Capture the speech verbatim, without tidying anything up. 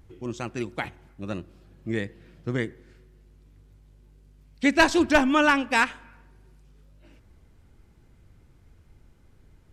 pun santri akeh ngoten. Nggih. Baik. Kita sudah melangkah